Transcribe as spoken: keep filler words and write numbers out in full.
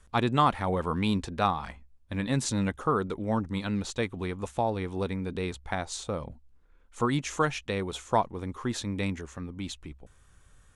I did not, however, mean to die, and an incident occurred that warned me unmistakably of the folly of letting the days pass so, for each fresh day was fraught with increasing danger from the Beast People.